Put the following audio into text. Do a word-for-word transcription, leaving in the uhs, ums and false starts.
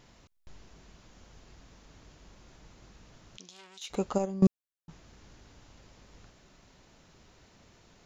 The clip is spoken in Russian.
девочка карнина